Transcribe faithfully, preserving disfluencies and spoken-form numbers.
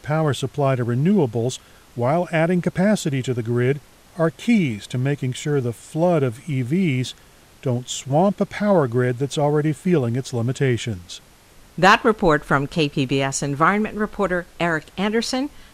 power supply to renewables while adding capacity to the grid are keys to making sure the flood of E Vs don't swamp a power grid that's already feeling its limitations. That report from K P B S environment reporter Eric Anderson.